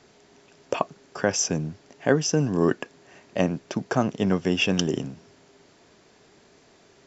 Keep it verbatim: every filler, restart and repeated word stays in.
Park Crescent Harrison Road and Tukang Innovation Lane